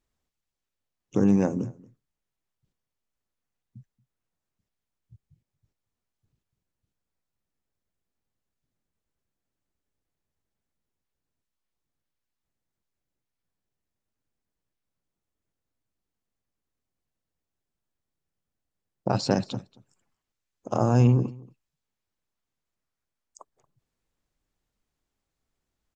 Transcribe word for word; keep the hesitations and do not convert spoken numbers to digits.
Tô ligado. Tá certo. Aí,